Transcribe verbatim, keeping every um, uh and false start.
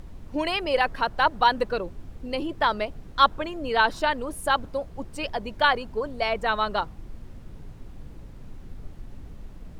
ਹੁਣੇ ਮੇਰਾ ਖਾਤਾ ਬੰਦ ਕਰੋ, ਨਹੀਂ ਤਾਂ ਮੈਂ ਆਪਣੀ ਨਿਰਾਸ਼ਾ ਨੂੰ ਸਭ ਤੋਂ ਉੱਚੇ ਅਧਿਕਾਰੀ ਕੋਲ ਲੈ ਜਾਵਾਂਗਾ।